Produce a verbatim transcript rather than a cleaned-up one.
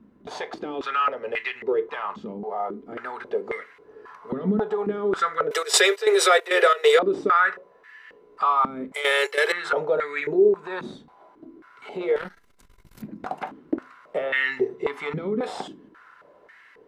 the six thousand on them and they didn't break down, so uh, I know that they're good. What I'm going to do now is I'm going to do the same thing as I did on the other side, uh, and that is I'm going to remove this here, and if you notice,